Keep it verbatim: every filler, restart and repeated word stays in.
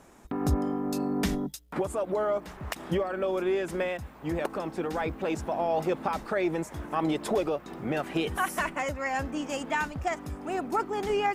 What's up, world? You already know what it is, man. You have come to the right place for all hip-hop cravings. I'm your Twigger, Memph Hits. That's right, I'm D J Diamond Cuts. We're in Brooklyn, New York